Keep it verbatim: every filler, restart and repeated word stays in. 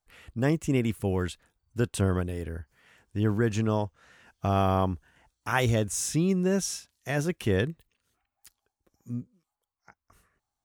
nineteen eighty-four's The Terminator, the original. Um, I had seen this as a kid.